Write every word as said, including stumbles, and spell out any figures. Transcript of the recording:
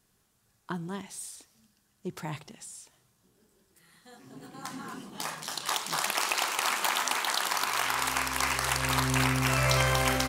unless they practice.